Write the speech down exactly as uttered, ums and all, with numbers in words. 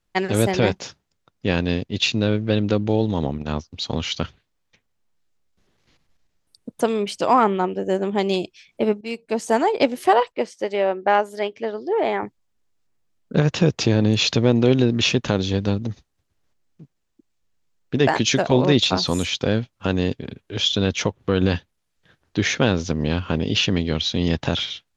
Yani Evet seni. evet. Yani içinde benim de boğulmamam lazım sonuçta. Tamam işte o anlamda dedim. Hani evi büyük gösteren evi ferah gösteriyor. Bazı renkler oluyor ya. Evet evet, yani işte ben de öyle bir şey tercih ederdim. Bir de Ben de küçük olduğu o için tarz. sonuçta ev, hani üstüne çok böyle düşmezdim ya. Hani işimi görsün yeter